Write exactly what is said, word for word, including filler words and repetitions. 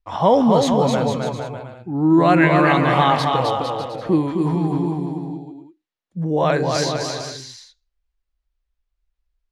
homeless woman running around the hospital who, who was